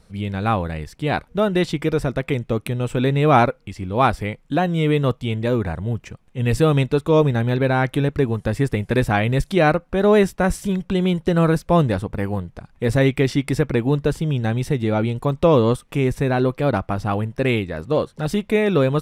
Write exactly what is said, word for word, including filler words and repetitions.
bien a la hora de esquiar, donde Shiki resalta que en Tokio no suele nevar y si lo hace, la nieve no tiende a durar mucho. En ese momento es como Minami al ver a Akio le pregunta si está interesada en esquiar, pero esta simplemente no responde a su pregunta. Es ahí que Shiki se pregunta si Minami se lleva bien con todos, qué será lo que habrá pasado entre ellas dos. Así que lo vemos